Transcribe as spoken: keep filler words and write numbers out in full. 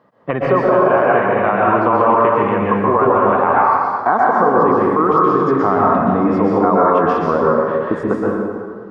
And it's so pathetic that I was already kicking him before I left the house. Ascapro is a first of its kind nasal allergy spray. It's the